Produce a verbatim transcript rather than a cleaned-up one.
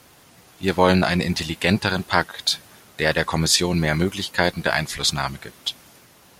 Wir wollen einen intelligenteren Pakt, der der Kommission mehr Möglichkeiten der Einflussnahme gibt.